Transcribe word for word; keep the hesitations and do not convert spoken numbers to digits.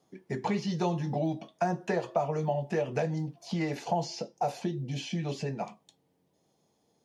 est président du groupe interparlementaire d'amitié France-Afrique du Sud au Sénat.